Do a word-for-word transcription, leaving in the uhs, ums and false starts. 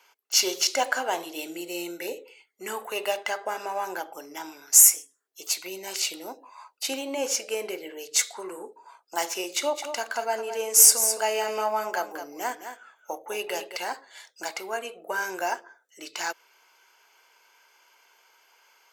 kye kitakabanira emirembe n'okwegatta kw'amawanga gonna mu nsi. Ekibiina kino kirina ekigendererwa ekikulu nga kye ky'okutakabanira ensonga y'amawanga gonna okwegatta nga tewali ggwanga lita